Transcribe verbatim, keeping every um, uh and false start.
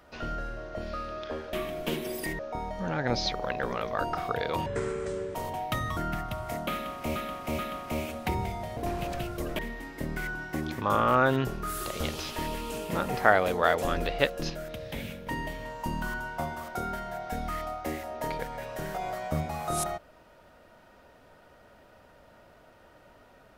We're not going to surrender one of our crew. Come on. Dang it. Not entirely where I wanted to hit.